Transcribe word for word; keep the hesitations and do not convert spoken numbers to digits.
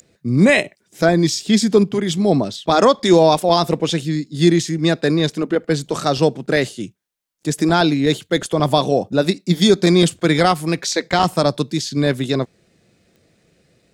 Ναι, θα ενισχύσει τον τουρισμό μας. Παρότι ο, ο άνθρωπος έχει γυρίσει μια ταινία στην οποία παίζει το χαζό που τρέχει και στην άλλη έχει παίξει το ναυαγό. Δηλαδή, οι δύο ταινίες που περιγράφουν ξεκάθαρα το τι συνέβη για να